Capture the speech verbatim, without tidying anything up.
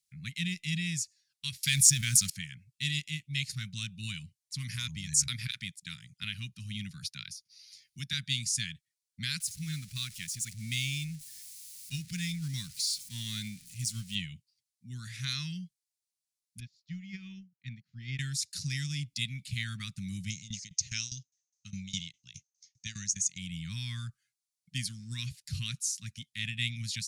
Like it, it is offensive as a fan. It, it, it makes my blood boil. So I'm happy. Oh, it's I'm happy it's dying, and I hope the whole universe dies. With that being said, Matt's point on the podcast, his like main opening remarks on his review were how the studio and the creators clearly didn't care about the movie, and you could tell immediately. There was this A D R, these rough cuts, like the editing was just